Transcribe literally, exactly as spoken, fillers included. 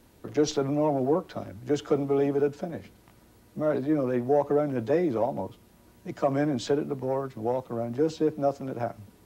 Just at a normal work time. Just couldn't believe it had finished. You know, they'd walk around in a daze almost. They'd come in and sit at the boards and walk around just as if nothing had happened.